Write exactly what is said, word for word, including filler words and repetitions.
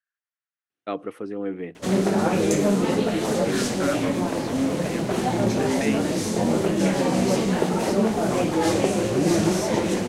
Para fazer um evento.